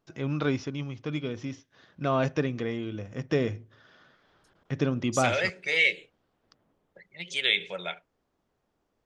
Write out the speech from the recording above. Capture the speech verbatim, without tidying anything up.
en un revisionismo histórico y decís, no, este era increíble, este, este era un tipazo. ¿Sabés qué? Yo quiero ir por la